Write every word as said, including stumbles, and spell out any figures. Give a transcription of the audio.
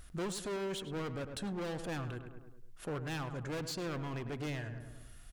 Those fears were but too well founded, for now the dread ceremony began.